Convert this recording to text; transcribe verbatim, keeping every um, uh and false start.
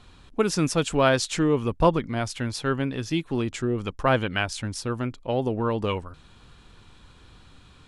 What is in such wise true of the public master and servant is equally true of the private master and servant all the world over.